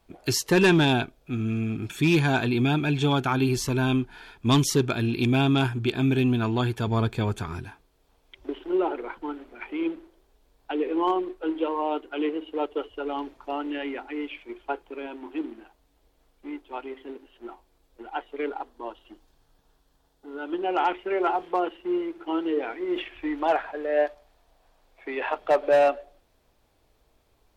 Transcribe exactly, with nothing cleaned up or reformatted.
استلم فيها الإمام الجواد عليه السلام منصب الإمامة بأمر من الله تبارك وتعالى. بسم الله الرحمن الرحيم. الإمام الجواد عليه الصلاة والسلام كان يعيش في فترة مهمة في تاريخ الإسلام، العصر العباسي. من العصر العباسي كان يعيش في مرحلة في حقبة